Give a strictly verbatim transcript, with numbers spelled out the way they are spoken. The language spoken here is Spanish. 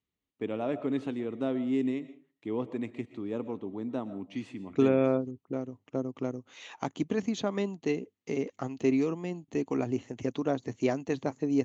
pero a la vez con esa libertad viene que vos tenés que estudiar por tu cuenta muchísimos temas. Claro, claro, claro, claro. Aquí precisamente, eh, anteriormente con las licenciaturas, decía antes de hace diez